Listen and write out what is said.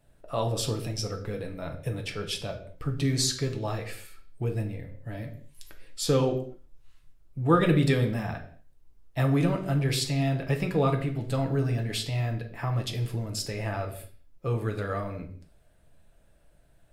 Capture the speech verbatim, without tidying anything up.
all the sort of things that are good in the in the church that produce good life within you, right? So we're going to be doing that. And we don't understand, I think a lot of people don't really understand how much influence they have over their own